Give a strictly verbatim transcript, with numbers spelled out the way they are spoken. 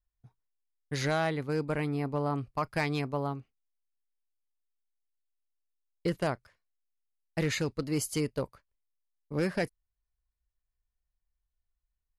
Жаль, выбора не было, пока не было. Итак, решил подвести итог. Вы хотите...